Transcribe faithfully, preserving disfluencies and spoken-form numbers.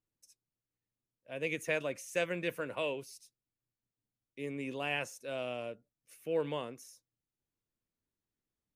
I think it's had like seven different hosts in the last uh, four months.